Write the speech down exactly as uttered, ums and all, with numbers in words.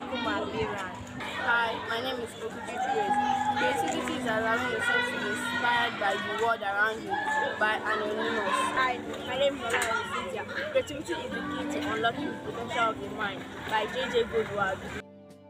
Kumar Biran. Hi, my name is Okuditi. Creativity is allowing yourself to be inspired by the world around you by Anonymous. Hi, my name is Ola Cynthia. Creativity is the key to unlocking the potential of the mind by J J Goodward.